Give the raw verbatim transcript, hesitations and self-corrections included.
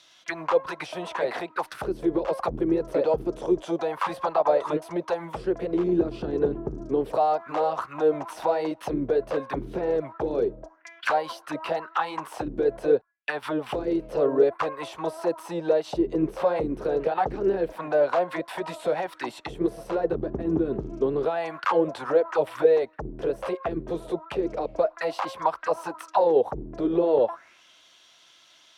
Junge, doppelte Geschwindigkeit, kriegt auf die Fresse wie bei Oscar Premierzeit. Opfer zurück zu deinem Fließband dabei, trittst mit deinem Wischel keine Lila-Scheinen. Nur frag nach nem zweiten Battle, dem Fanboy reichte kein Einzelbattle. Er will weiter rappen, ich muss jetzt die Leiche in Zweien trennen. Keiner kann helfen, der Reim wird für dich zu heftig, ich muss es leider beenden. Nun reimt und rappt auf weg, press die M-Puss, du Kick, aber echt, ich mach das jetzt auch, du Loch.